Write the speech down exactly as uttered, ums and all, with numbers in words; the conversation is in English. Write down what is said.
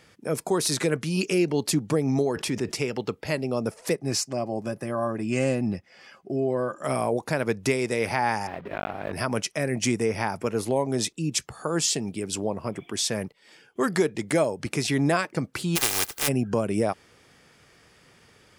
of course, is going to be able to bring more to the table depending on the fitness level that they're already in, or uh, what kind of a day they had uh, and how much energy they have. But as long as each person gives one hundred percent, we're good to go, because you're not competing with anybody else.